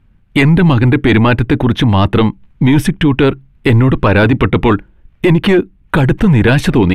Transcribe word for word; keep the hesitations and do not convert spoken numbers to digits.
എന്റെ മകന്റെ പെരുമാറ്റത്തെക്കുറിച്ച് മാത്രം മ്യൂസിക് ട്യൂട്ടർ എന്നോട് പരാതിപ്പെട്ടപ്പോൾ എനിക്ക് കടുത്ത നിരാശ തോന്നി.